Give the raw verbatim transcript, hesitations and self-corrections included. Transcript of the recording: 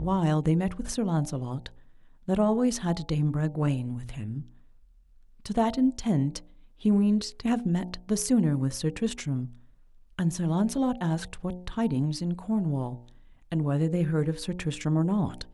while they met with Sir Launcelot, that always had Dame Bragwaine with him. To that intent he weened to have met the sooner with Sir Tristram, and Sir Launcelot asked what tidings in Cornwall, and whether they heard of Sir Tristram or not.